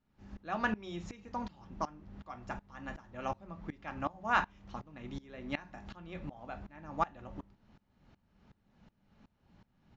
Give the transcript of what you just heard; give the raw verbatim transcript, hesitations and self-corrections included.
แล้วมันมีซี่ที่ต้องถอนตอนก่อนจัดฟันนะจ๊ะเดี๋ยวเราค่อยมาคุยกันเนาะว่าถอนตรงไหนดีอะไรเงี้ยแต่เท่านี้หมอแบบแนะนำว่าเดี๋ยวเราอุด